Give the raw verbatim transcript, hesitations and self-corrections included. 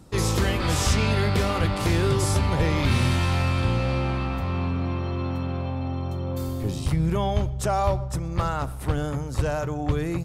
String machine are gonna kill some hate. Cause you don't talk to my friends that way.